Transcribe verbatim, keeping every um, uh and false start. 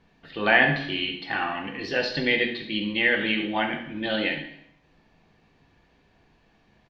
Atlanti town is estimated to be nearly one million.